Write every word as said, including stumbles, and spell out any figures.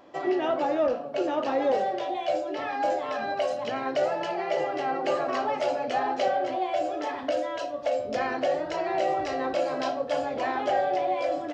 Ina bayo, ina bayo.